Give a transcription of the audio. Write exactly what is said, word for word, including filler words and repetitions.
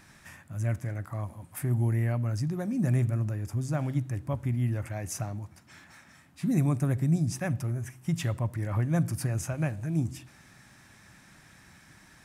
az er té el-nek a főgóréja abban az időben, minden évben odajött hozzám, hogy itt egy papír, írjak rá egy számot. És mindig mondtam neki, hogy nincs, nem tudom, kicsi a papírra, hogy nem tudsz olyan számot, nem, de nincs.